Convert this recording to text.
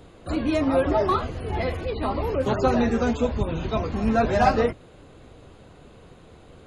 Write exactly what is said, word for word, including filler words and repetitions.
Diyemiyorum ama e, inşallah olur. Sosyal medyadan çok konuştuk ama ünlüler genelde